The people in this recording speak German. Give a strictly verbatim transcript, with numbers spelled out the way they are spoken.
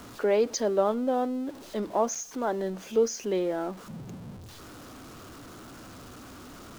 Greater London, im Osten an den Fluss Lea.